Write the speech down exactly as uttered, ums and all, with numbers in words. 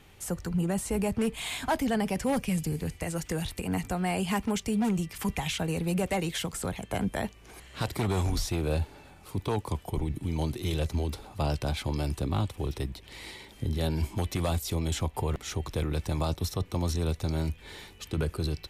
szoktuk mi beszélgetni. Attila, neked hol kezdődött ez a történet, amely hát most így mindig futással ér véget, elég sokszor hetente? Hát kb. húsz éve futok, akkor úgy, úgymond életmódváltáson mentem át, volt egy, egy ilyen motivációm, és akkor sok területen változtattam az életemen, és többek között